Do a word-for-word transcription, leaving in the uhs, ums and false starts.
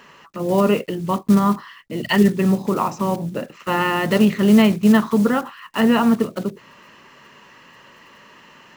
طوارئ، الباطنة، القلب، المُخ والأعصاب، فده بيخلّينا يدّينا خبرة قبل بقى ما تبقى دك